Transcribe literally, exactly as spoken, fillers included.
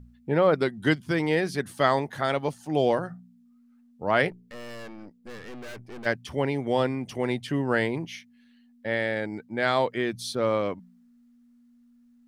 You know, the good thing is it found kind of a floor, right? And in that in that twenty-one, twenty-two range. And now it's uh,